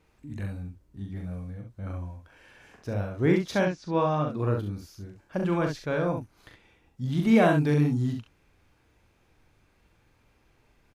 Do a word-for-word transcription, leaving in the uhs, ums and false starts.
이라는 얘기가 나오네요. 어. 자, 레이 찰스와 노라 존스. 한종환 씨가요. 일이 안 되는 이